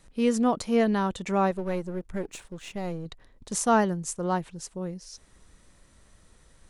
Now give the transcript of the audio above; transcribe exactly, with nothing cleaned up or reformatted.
He is not here now to drive away the reproachful shade, to silence the lifeless voice.